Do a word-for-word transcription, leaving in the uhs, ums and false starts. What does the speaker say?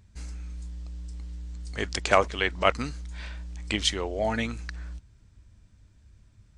Hit the calculate button. It gives you a warning.